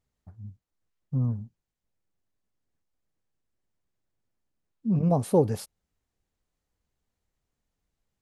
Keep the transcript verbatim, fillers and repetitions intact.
うん。まあそうです。